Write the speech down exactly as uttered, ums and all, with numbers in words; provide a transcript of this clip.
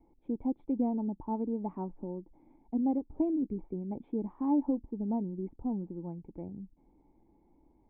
She touched again on the poverty of the household, and let it plainly be seen that she had high hopes of the money these poems were going to bring.